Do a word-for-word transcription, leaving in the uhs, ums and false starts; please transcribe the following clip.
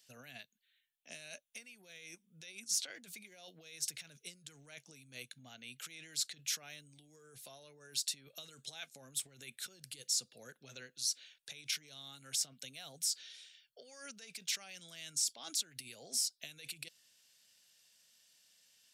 the rent. Uh, anyway, they started to figure out ways to kind of indirectly make money. Creators could try and lure followers to other platforms where they could get support, whether it's Patreon or something else, or they could try and land sponsor deals, and they could get